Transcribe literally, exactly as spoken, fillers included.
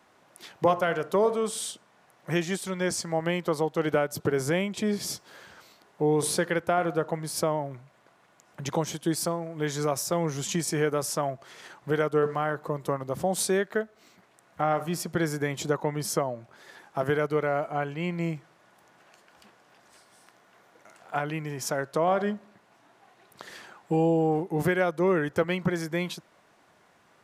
Boa tarde a todos. Registro nesse momento as autoridades presentes. O secretário da Comissão de Constituição, Legislação, Justiça e Redação, o vereador Marco Antônio da Fonseca. A vice-presidente da comissão, a vereadora Aline, Aline Sartori. O, o vereador e também presidente